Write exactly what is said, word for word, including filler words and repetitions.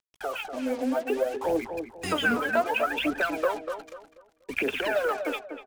como materia de COVID. Entonces nos estamos solicitando que sea